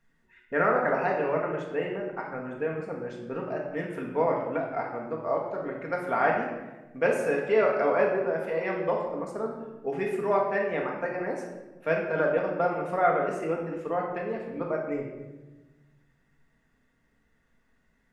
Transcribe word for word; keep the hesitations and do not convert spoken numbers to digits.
يعني اقول لك على حاجه، هو انا مش دايما، احنا مش دايما مثلا مش بنبقى اتنين في البار، لا احنا بنبقى اكتر من كده في العادي. بس في اوقات بيبقى في ايام ضغط مثلا، وفي فروع تانية محتاجه ناس، فانت لا بياخد بقى من الفرع الرئيسي يودي الفروع التانية، فبنبقى اتنين.